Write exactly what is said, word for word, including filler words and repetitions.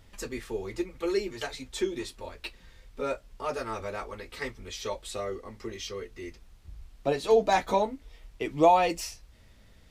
before. He didn't believe it's actually to this bike, but I don't know about that one. It came from the shop, so I'm pretty sure it did. But it's all back on. It rides.